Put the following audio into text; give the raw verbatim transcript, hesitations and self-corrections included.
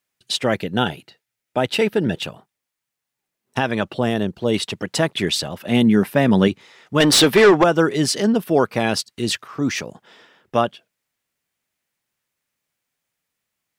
Strike at Night by Chapin Mitchell. Having a plan in place to protect yourself and your family when severe weather is in the forecast is crucial, but